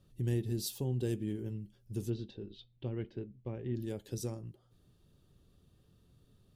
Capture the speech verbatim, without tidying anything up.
He made his film debut in "The Visitors", directed by Elia Kazan.